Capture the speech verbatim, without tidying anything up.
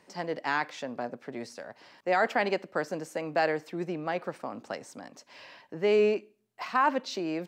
intended action by the producer. They are trying to get the person to sing better through the microphone placement. They have achieved